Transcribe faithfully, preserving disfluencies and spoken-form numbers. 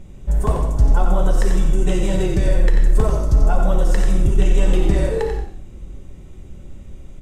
Flow, I wanna see you do that yummy bear. Flow, I wanna see you do that yummy bear.